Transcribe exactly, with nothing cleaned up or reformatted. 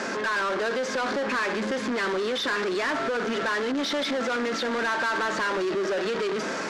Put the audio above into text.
قرارداد ساخت پردیس سینمایی شهر یزد با زیربنای شش هزار متر مربع و سرمایه‌گذاری دویست